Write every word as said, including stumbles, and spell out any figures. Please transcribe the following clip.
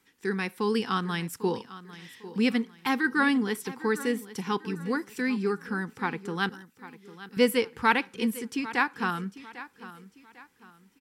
through my Foley Online School. We have an ever-growing list of courses to help you work through your current product dilemma. Visit product institute dot com